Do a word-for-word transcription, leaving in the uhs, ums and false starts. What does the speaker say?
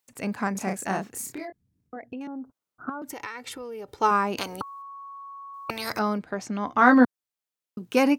in context of spirit and how to actually apply and in your own personal armor. Get